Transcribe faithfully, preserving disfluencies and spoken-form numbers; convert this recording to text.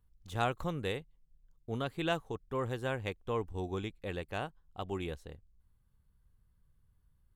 ঝাৰখণ্ডে উনাশী লাখ সত্তৰ হাজাৰ হেক্টৰ ভৌগোলিক এলেকা আৱৰি আছে।